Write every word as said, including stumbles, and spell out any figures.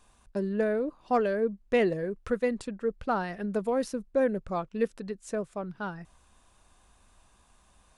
A low, hollow bellow prevented reply, and the voice of Bonaparte lifted itself on high.